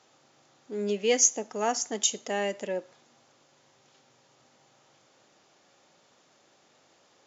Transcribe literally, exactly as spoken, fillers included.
Невеста классно читает рэп.